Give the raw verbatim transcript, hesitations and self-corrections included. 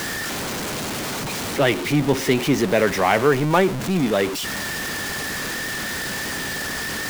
like, people think he's a better driver. He might be, like,